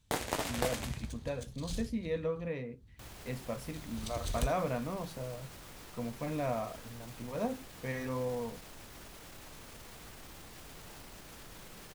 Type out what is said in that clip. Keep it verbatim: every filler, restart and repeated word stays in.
las dificultades. No sé si él logre esparcir la palabra, ¿no? O sea, como fue en la, en la antigüedad, pero